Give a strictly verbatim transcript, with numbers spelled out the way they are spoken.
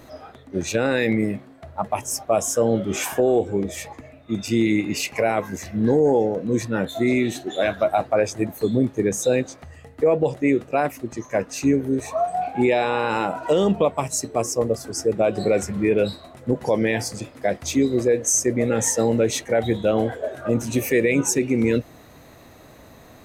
do Jaime, a participação dos forros e de escravos no, nos navios, a, a palestra dele foi muito interessante. Eu abordei o tráfico de cativos e a ampla participação da sociedade brasileira no comércio de cativos e a disseminação da escravidão entre diferentes segmentos.